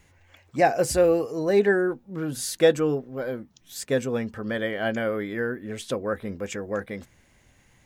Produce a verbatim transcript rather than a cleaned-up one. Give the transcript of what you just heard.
Yeah, so later schedule uh, scheduling permitting, I know you're you're still working, but you're working